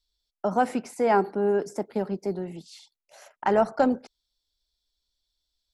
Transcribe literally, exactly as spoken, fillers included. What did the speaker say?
refixer un peu ses priorités de vie. Alors, comme